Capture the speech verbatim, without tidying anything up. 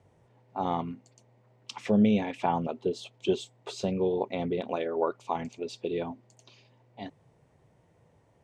Um, for me, I found that this just single ambient layer worked fine for this video.